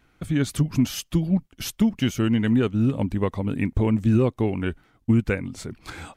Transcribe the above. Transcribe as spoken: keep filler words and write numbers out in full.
firs tusind stu- studiesøgende nemlig at vide, om de var kommet ind på en videregående uddannelse.